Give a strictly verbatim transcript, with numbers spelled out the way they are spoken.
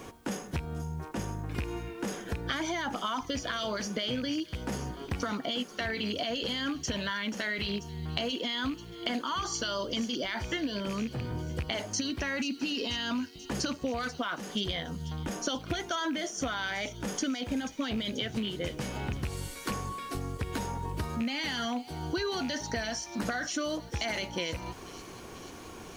I have office hours daily from eight thirty a m to nine thirty a m and also in the afternoon at two thirty p m to four o'clock p m So click on this slide to make an appointment if needed. Now, we will discuss virtual etiquette.